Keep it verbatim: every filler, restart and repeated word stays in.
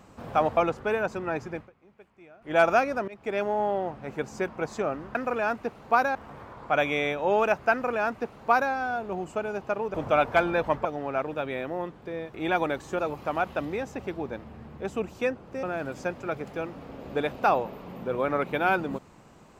Estamos Pablo Esperen haciendo una visita inspectiva y la verdad que también queremos ejercer presión tan relevantes para, para que obras tan relevantes para los usuarios de esta ruta, junto al alcalde de Juan Pablo, como la ruta Piedemonte y la conexión a Costa Mar, también se ejecuten. Es urgente en el centro de la gestión del Estado, del gobierno regional, del